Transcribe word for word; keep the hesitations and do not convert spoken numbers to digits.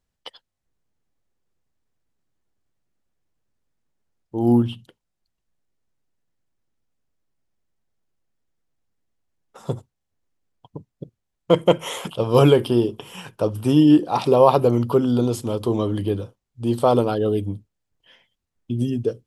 قول. طب بقول لك ايه. طب دي احلى واحدة من كل اللي انا سمعتهم قبل كده، دي فعلا عجبتني. جديدة.